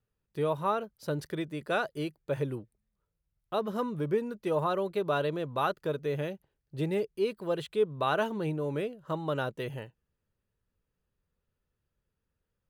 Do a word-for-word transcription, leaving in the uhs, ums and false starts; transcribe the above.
त्योहार संस्कृति का एक पहलू। अब हम विभिन्न त्योहारों के बारे में बात करते हैं जिन्हें एक वर्ष के बारह महीनों में हम मनाते हैं।